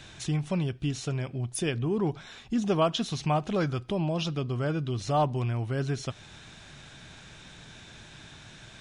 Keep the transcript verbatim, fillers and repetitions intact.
simfonije pisane u C-duru, izdavači su smatrali da to može da dovede do zabune u vezi sa